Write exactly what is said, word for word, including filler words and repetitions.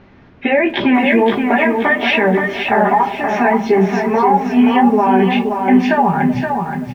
Very casual button-front shirts are often sized in small, medium, large, and so on.